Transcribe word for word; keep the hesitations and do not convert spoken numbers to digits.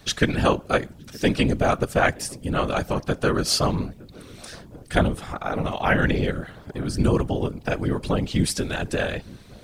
just couldn't help like thinking about the fact, you know, that I thought that there was some kind of, I don't know, irony, or it was notable that we were playing Houston that day.